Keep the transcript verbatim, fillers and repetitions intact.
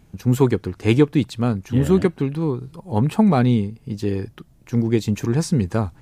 중소기업들, 대기업도 있지만 중소기업들도 예. 엄청 많이 이제 중국에 진출을 했습니다.